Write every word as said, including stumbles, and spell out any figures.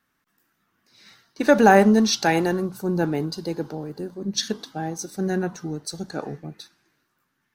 Die verbleibenden steinernen Fundamente der Gebäude wurden schrittweise von der Natur zurückerobert.